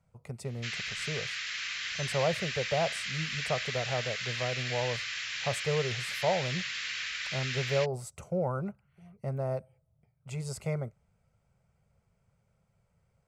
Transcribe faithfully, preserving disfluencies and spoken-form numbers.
continuing to pursue us. And so I think that that's, you, you talked about how that dividing wall of hostility has fallen, um, the veil's torn, and that Jesus came and